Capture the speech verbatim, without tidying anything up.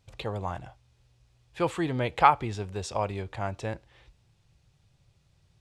Carolina. Feel free to make copies of this audio content